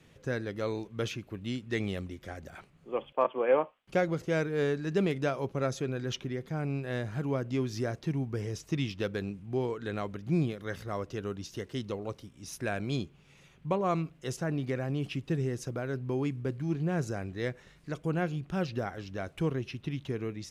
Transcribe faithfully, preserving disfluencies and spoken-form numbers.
لەگەڵ بەشی کوردی دەنگی ئەمریکادا. زۆر سپاس بۆ ئێوە. کاک بەختیار لە دەمێکدا ئۆپەراسیۆنە لەشکریەکان هەروە دێ و زیاتر و بەهێزتریش دەبن بۆ لەناوبردنی ڕێکخراوە تێرۆریستیەکەی دەوڵەتی ئیسلامی، بەڵام ئێستا نیگەرانیەکی تر هەیە سەبارەت بەوەی بە دوور نازانرێ لە قۆناغی پاش داعشدا تۆڕێکی تری تێرۆریست